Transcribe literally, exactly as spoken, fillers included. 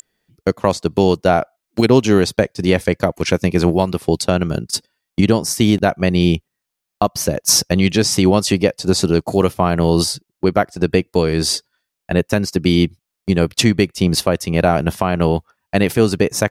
across the board that, with all due respect to the F A Cup, which I think is a wonderful tournament, you don't see that many upsets. And you just see, once you get to the sort of quarterfinals, we're back to the big boys, and it tends to be, you know, two big teams fighting it out in the final, and it feels a bit